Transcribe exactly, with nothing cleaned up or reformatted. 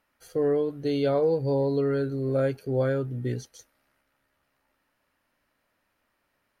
For they all hollered like wild beasts.